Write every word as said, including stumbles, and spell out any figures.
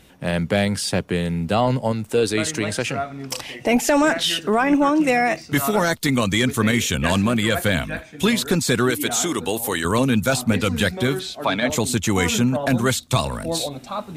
And banks have been down on Thursday's trading session. Thanks so much. Ryan Huang there. Before acting on the information on Money F M, please consider if it's suitable for your own investment objectives, financial situation, and risk tolerance.